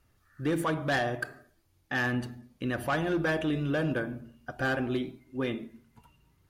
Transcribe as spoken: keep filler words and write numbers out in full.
They fight back and, in a final battle in London, apparently win.